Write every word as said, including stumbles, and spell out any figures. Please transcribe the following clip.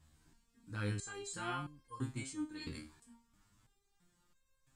dahil sa isang orientation training.